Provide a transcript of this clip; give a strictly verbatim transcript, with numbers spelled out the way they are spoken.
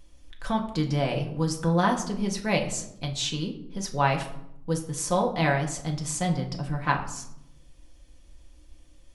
Comte de Dey was the last of his race, and she, his wife, was the sole heiress and descendant of her house.